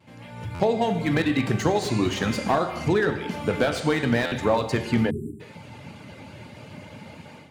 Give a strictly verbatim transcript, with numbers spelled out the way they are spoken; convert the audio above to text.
Whole home humidity control solutions are clearly the best way to manage relative humidity.